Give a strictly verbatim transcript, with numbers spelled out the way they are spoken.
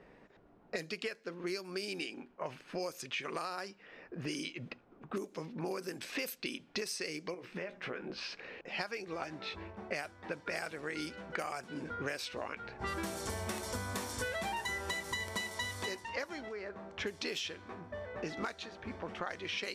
And to get the real meaning of fourth of July, the group of more than fifty disabled veterans having lunch at the Battery Garden restaurant. And everywhere tradition, as much as people try to shake